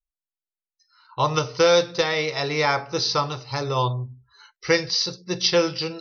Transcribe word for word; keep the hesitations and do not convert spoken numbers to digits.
On the third day Eliab the son of Helon, prince of the children